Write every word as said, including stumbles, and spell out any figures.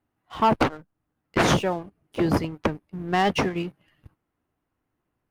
Hopper is shown using the imagery